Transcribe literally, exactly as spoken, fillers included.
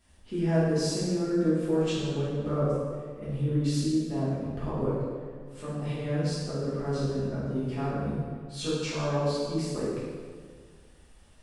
He had the singular good fortune of winning both, and he received them in public from the hands of the President of the Academy, Sir Charles Eastlake.